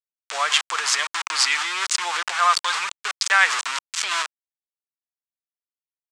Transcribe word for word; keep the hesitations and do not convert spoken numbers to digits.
pode, por exemplo, inclusive, se envolver com relações muito superficiais, assim. Sim.